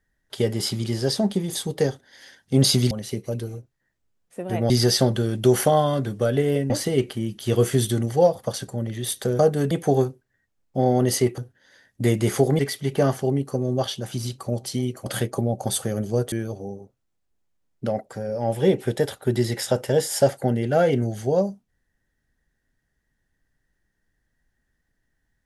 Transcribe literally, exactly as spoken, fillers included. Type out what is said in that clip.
qu'il y a des civilisations qui vivent sous terre. Une civilisation, on n'essaie pas de, C'est de vrai. civilisation de dauphins, de baleines, on sait, et qui, qui refusent de nous voir parce qu'on est juste euh, pas de nez pour eux. On essaie pas. Des, des fourmis, expliquer à un fourmi comment marche la physique quantique, montrer comment construire une voiture. ou- Donc, euh, en vrai, peut-être que des extraterrestres savent qu'on est là et nous voient.